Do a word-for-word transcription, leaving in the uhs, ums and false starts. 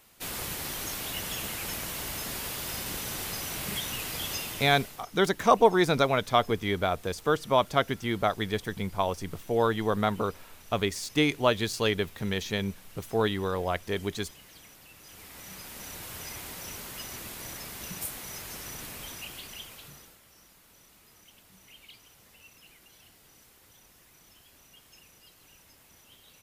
And there's a couple of reasons I want to talk with you about this. First of all, I've talked with you about redistricting policy before. You were a member of a state legislative commission before you were elected, which is